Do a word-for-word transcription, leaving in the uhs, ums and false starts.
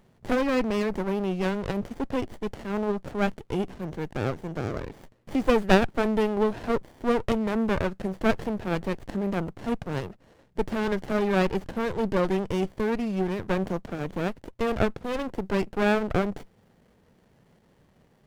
Telluride Mayor Delaney Young anticipates the town will collect eight hundred thousand dollars. She says that funding will help float a number of construction projects coming down the pipeline. The town of Telluride is currently building a thirty-unit rental project and are planning to break ground on t-